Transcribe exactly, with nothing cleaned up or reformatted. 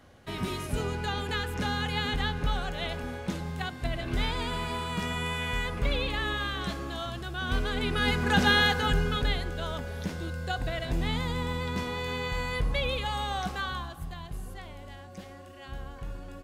Hai vissuto una storia d'amore tutta per me, mia, non ho mai, mai provato un momento tutto per me, mio, ma stasera verrà.